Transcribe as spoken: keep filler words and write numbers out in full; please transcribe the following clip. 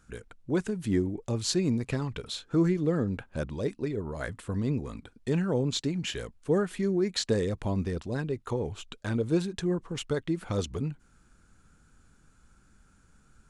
it, with a view of seeing the Countess, who he learned had lately arrived from England in her own steamship for a few weeks' stay upon the Atlantic coast and a visit to her prospective husband,